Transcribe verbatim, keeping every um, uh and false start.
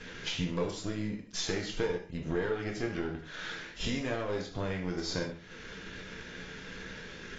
He mostly stays fit. He rarely gets injured. He now is playing with a sense